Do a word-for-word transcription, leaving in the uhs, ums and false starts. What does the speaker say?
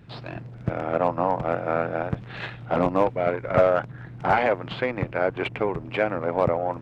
Then uh, I don't know. I, I I don't know about it. Uh, I haven't seen it. I just told him generally what I want